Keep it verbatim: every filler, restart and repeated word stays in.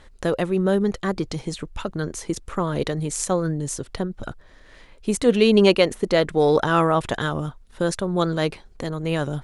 though every moment added to his repugnance, his pride, and his sullenness of temper. He stood leaning against the dead wall hour after hour, first on one leg, then on the other,